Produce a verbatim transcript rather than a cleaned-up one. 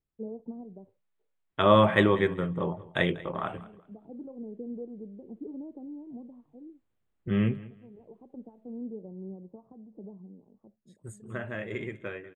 اللي هي اسمها البخت. اه حلوة جدا طبعا، ايوه طبعا عارف. بحب الاغنيتين دول جدا، وفي اغنيه تانية مودها حلو مش امم. عارفه ولا لا، وحتى مش عارفه مين بيغنيها، بس هو حد شبههم يعني، حد حد اسمها ايه طيب؟